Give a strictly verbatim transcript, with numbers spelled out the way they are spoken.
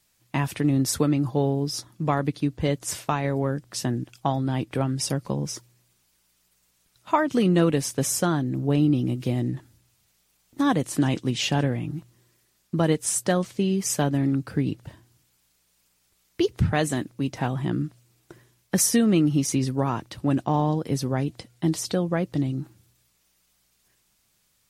Afternoon swimming holes, barbecue pits, fireworks, and all-night drum circles. Hardly notice the sun waning again. Not its nightly shuddering, but its stealthy southern creep. Be present, we tell him, assuming he sees rot when all is right and still ripening.